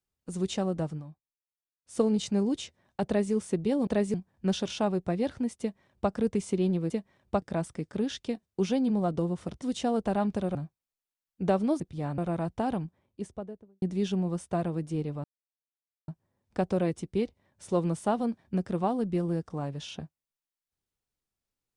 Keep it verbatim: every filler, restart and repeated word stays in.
звучало давно. Солнечный луч отразился белым отразим на шершавой поверхности, покрытой сиреневой покраской крышки уже немолодого форта. Звучало тарам-тарара. Давно за пьяно-раратаром из-под этого недвижимого старого дерева, которое теперь, словно саван, накрывало белые клавиши.